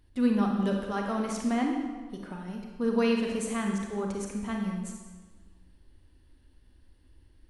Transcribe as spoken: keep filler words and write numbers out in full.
"Do we not look like honest men?" he cried, with a wave of his hands toward his companions.